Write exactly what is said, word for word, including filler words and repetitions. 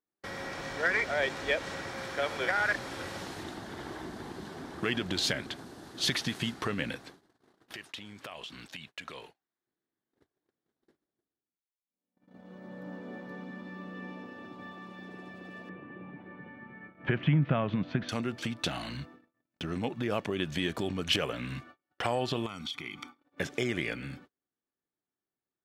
Ready? All right, yep. Come loose. Got it. Rate of descent, sixty feet per minute. fifteen thousand feet to go. fifteen thousand six hundred feet down, the remotely operated vehicle Magellan prowls a landscape as alien